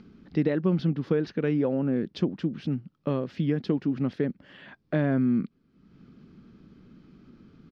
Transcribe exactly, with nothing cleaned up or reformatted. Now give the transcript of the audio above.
Det er et album, som du forelsker dig i årene to tusind og fire til to tusind og fem. Um,